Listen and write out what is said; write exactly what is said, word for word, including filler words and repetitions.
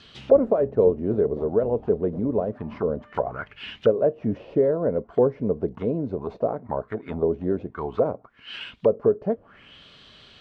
What if I told you there was a relatively new life insurance product that lets you share in a portion of the gains of the stock market in those years it goes up, but protect